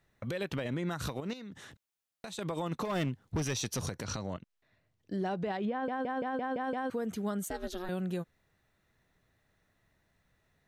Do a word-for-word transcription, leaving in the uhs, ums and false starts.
מקבלת בימים האחרונים, סשה ברון כהן הוא זה שצוחק אחרון. לבעיה עשרים ואחת Savage רעיון גיאו